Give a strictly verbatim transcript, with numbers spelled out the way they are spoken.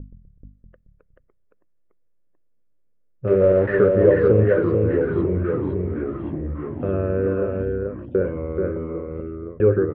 呃，是比较松弛，比较松弛，呃，对对，就是。